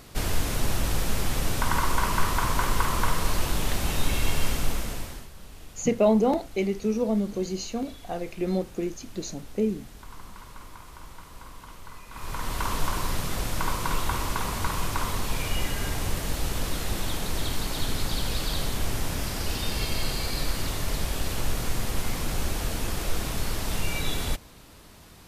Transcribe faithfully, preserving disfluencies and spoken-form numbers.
Cependant, elle est toujours en opposition avec le monde politique de son pays.